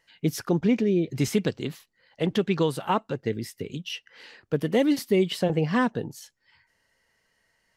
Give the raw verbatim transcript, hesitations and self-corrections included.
It's completely dissipative. Entropy goes up at every stage, but at every stage something happens.